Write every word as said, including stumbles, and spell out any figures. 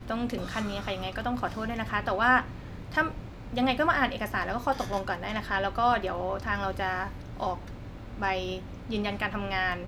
ต้องถึงขั้นนี้ค่ะยังไงก็ต้องขอโทษด้วยนะคะแต่ว่าถ้ายังไงก็มาอ่านเอกสารแล้วก็ข้อตกลงก่อนได้นะคะแล้วก็เดี๋ยวทางเราจะออกใบยืนยันการทำงาน